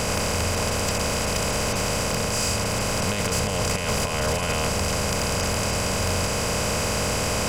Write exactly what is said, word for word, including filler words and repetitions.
Make a small campfire, why not?